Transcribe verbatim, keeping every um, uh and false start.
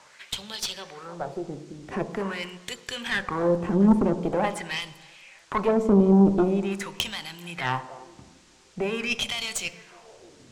정말 제가 모르는 맛이겠지. 가끔은 뜨끔하고 당황스럽기도 하지만 보경 씨는 이 일이 좋기만 합니다. 내일이 기다려질